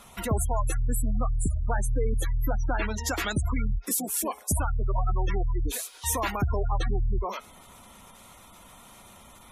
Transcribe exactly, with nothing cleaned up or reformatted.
Girls heart, this all nuts. White spades, flash diamonds, Jackman's queen. It's all fucked. Side nigga, but I know raw figures. Some might go up raw figure.